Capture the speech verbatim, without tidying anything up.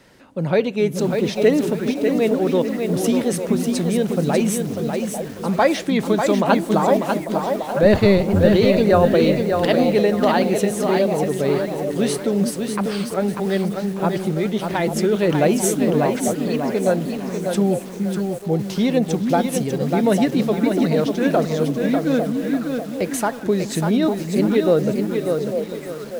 Und heute geht es um Bestellverbindungen oder um sicheres Positionieren von Leisten. Am Beispiel von so einem Handlauf, welche in der Regel ja bei Treppengeländer eingesetzt werden oder bei Rüstungsabschrankungen, habe ich die Möglichkeit, solche Leisten oder Pakete dann zu, zu montieren, zu platzieren. Und wie man hier die Verbindung herstellt, also so ein Bügel exakt positioniert, entweder in der